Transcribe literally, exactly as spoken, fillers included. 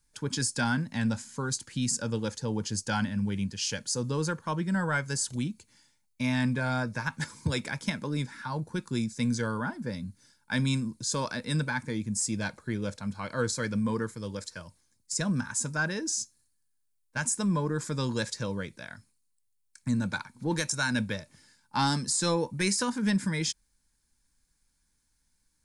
which is done, and the first piece of the lift hill, which is done and waiting to ship. So those are probably going to arrive this week. And uh, that, like, I can't believe how quickly things are arriving. I mean, so in the back there, you can see that pre-lift I'm talking, or sorry, the motor for the lift hill. See how massive that is? That's the motor for the lift hill right there in the back. We'll get to that in a bit. Um, so based off of information